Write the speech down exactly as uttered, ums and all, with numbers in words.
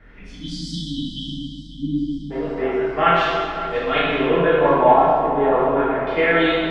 Space as much. It might be a little bit more lost if we have a little bit of a carry.